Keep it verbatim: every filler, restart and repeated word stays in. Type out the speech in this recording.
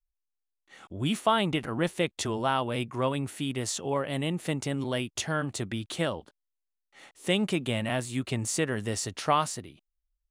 We find it horrific to allow a growing fetus or an infant in late term to be killed. Think again as you consider this atrocity.